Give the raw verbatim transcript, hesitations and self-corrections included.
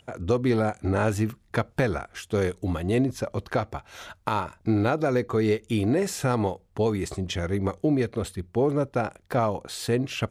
dobila naziv kapela, što je umanjenica od kapa, a nadaleko je i ne samo povjesničarima umjetnosti poznata kao Sainte-Chapelle.